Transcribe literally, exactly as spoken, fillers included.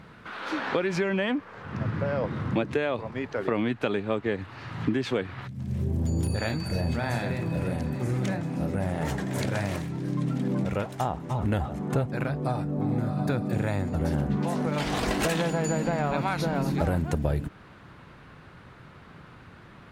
What is your name? Matteo. Matteo. From Italy. From Italy, okay. This way. Ren, ren, ren, ren, ren, ren. R-A, N-T. R-A, N-T. Ren, ren. Dai, dai, dai, dai, dai, dai. Rent bike.